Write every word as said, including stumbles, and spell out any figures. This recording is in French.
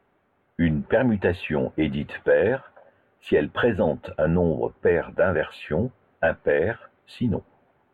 Une permutation est dite paire si elle présente un nombre pair d'inversions, impair sinon.